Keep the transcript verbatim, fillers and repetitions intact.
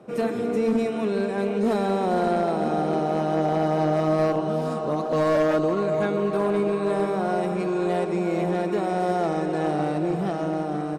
تحتهم الأنهار وقالوا الحمد لله الذي هدانا لهذا